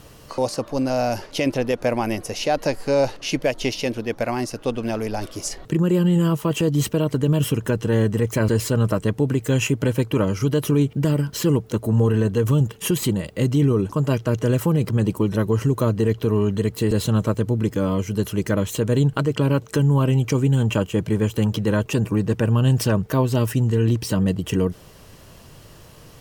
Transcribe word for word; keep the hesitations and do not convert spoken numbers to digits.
că o să pună centre de permanență și iată că și pe acest centru de permanență tot dumnealui l-a închis. Primăria Nenea face disperate demersuri către Direcția de Sănătate Publică și Prefectura Județului, dar se luptă cu morile de vânt, susține edilul. Contactat telefonic, medicul Dragoș Luca, directorul Direcției de Sănătate Publică a Județului Caraș-Severin, a declarat că nu are nicio vină în ceea ce privește închiderea centrului de permanență, cauza fiind lipsa medicilor.